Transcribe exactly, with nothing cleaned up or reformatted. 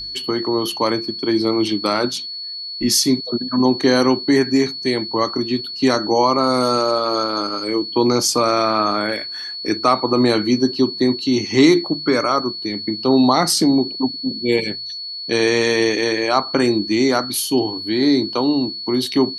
estou aí com meus quarenta e três anos de idade, e sim, também eu não quero perder tempo. Eu acredito que agora eu estou nessa etapa da minha vida que eu tenho que recuperar o tempo. Então, o máximo que eu puder é, é aprender, absorver. Então, por isso que eu